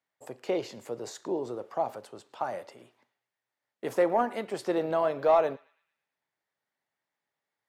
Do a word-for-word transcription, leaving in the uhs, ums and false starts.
qualification for the schools of the prophets was piety. If they weren't interested in knowing God and